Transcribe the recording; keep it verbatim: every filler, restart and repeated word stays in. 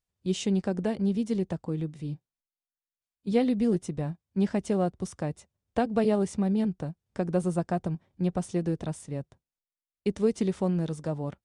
Еще никогда не видели такой любви. Я любила тебя, не хотела отпускать, так боялась момента, когда за закатом не последует рассвет. И твой телефонный разговор,